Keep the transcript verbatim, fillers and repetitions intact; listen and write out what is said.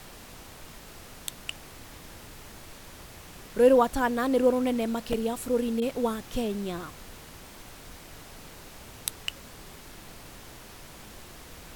Rũĩrĩ wa Tana nĩruo rũnene makĩria bũrũri-inĩ wa Kenya.